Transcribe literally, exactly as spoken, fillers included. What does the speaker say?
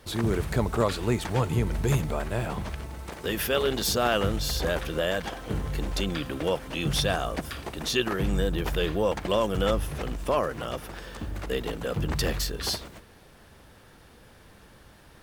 We would have come across at least one human being by now. They fell into silence after that and continued to walk due south, considering that if they walked long enough and far enough, they'd end up in Texas.